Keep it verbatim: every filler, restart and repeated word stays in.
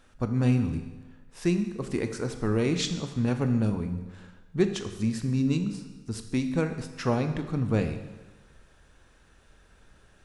But mainly, think of the exasperation of never knowing which of these meanings the speaker is trying to convey.